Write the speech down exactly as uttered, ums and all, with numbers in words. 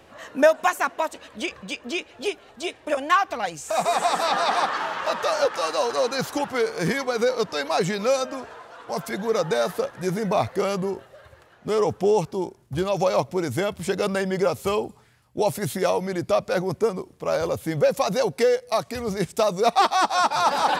Meu passaporte de, de, de, de, de Pronautas. eu tô, eu tô, não, não, desculpe rir, mas eu tô imaginando uma figura dessa desembarcando no aeroporto de Nova York, por exemplo, chegando na imigração, o oficial militar perguntando para ela assim, vem fazer o quê aqui nos Estados Unidos?